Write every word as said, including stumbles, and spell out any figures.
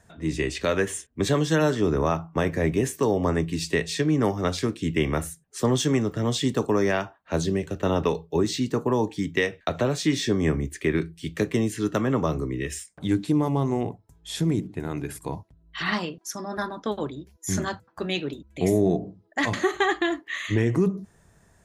ディージェー 石川です。むしゃむしゃラジオでは毎回ゲストをお招きして趣味のお話を聞いています。その趣味の楽しいところや始め方など美味しいところを聞いて新しい趣味を見つけるきっかけにするための番組です。ゆきママの趣味って何ですか？はい、その名の通りスナック巡りです。うん、おー、あ、巡っ